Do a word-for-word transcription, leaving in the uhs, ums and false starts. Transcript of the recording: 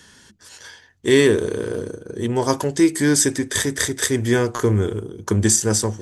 Et euh, ils m'ont raconté que c'était très très très bien comme, euh, comme destination